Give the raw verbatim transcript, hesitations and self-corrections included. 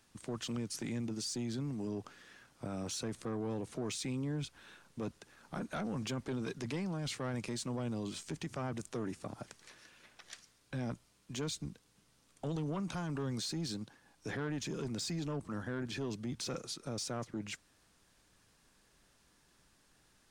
Unfortunately, it's the end of the season. We'll uh, say farewell to four seniors, but I, I want to jump into the, the game last Friday, in case nobody knows, it was fifty-five to thirty-five. Now, just only one time during the season, the Heritage in the season opener, Heritage Hills beat uh, Southridge